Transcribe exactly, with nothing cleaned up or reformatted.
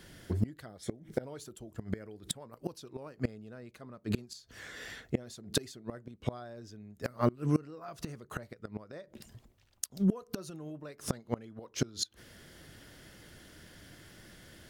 with Newcastle, and I used to talk to him about it all the time. Like, what's it like, man? You know, you're coming up against, you know, some decent rugby players, and I would love to have a crack at them like that. What does an All Black think when he watches